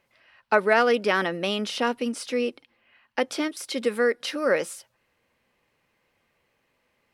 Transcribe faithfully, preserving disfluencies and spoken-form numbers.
A rally down a main shopping street attempts to divert tourists